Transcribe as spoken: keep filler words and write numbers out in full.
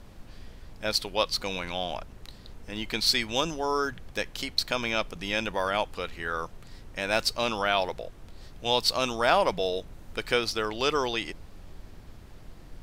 as to what's going on. And you can see one word that keeps coming up at the end of our output here, and that's unroutable. Well, it's unroutable because there literally